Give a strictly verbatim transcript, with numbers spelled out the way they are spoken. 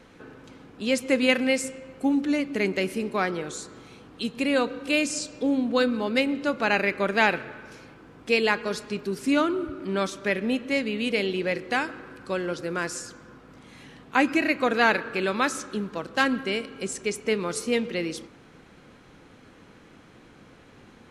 Y este viernes cumple treinta y cinco años. Y creo que es un buen momento para recordar que la Constitución nos permite vivir en libertad con los demás. Hay que recordar que lo más importante es que estemos siempre dispuestos